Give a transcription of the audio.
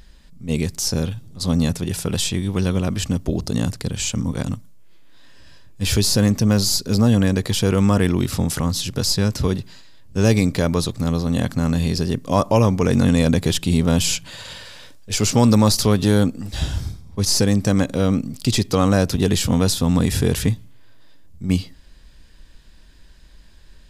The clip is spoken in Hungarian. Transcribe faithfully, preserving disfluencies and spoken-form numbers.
még egyszer az anyját vagy a feleségül, vagy legalábbis ne pótanyát keressen magának. És hogy szerintem ez, ez nagyon érdekes, erről Marie-Louise von Franz is beszélt, hogy leginkább azoknál az anyáknál nehéz egyéb. Alapból egy nagyon érdekes kihívás. És most mondom azt, hogy, hogy szerintem kicsit talán lehet, hogy el is van veszve a mai férfi. Mi?